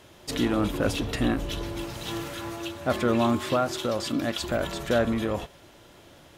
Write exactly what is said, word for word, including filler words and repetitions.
Mosquito-infested tent. After a long flat spell, some expats dragged me to a